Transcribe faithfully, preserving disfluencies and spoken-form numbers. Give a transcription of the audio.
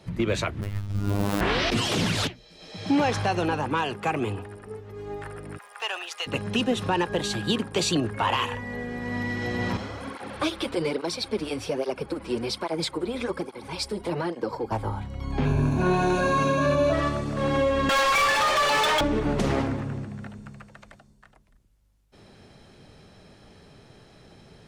y besarme. No ha estado nada mal, Carmen. Pero mis detectives van a perseguirte sin parar. Hay que tener más experiencia de la que tú tienes para descubrir lo que de verdad estoy tramando, jugador.